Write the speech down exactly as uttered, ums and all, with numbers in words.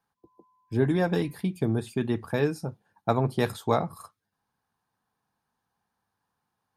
Je lui avais écrit que Monsieur Desprez, avant-hier soir…